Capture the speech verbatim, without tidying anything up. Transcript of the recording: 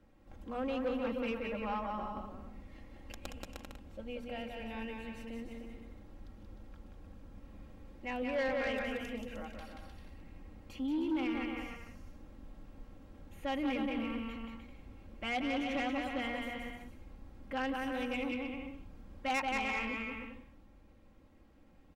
Monique was my favorite of all of them. So these guys are non-existent. Now here are my existing trucks. T-Max, Sudden Impact, Bad News Travels Fast, Gunslinger, Batman,